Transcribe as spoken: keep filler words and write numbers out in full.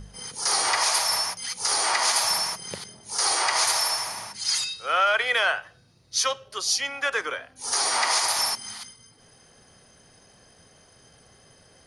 悪いな、ちょっと死んでてくれ。